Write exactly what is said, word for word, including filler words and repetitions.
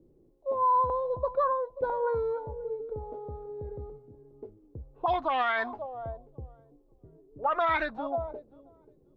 Oh, look at her belly. Oh my god. Hold on. What am I to do?